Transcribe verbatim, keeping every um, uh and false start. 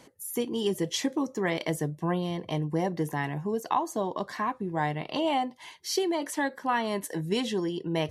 Sydney is a triple threat as a brand and web designer who is also a copywriter, and she makes her clients visually make